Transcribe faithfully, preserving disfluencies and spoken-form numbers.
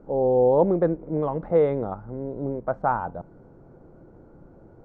โอ้มึงเป็นมึงร้องเพลงเหรอมึงประสาทเหรอ